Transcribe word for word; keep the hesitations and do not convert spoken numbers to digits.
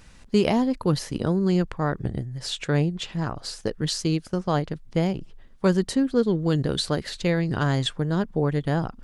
The attic was the only apartment in this strange house that received the light of day, for the two little windows like staring eyes were not boarded up.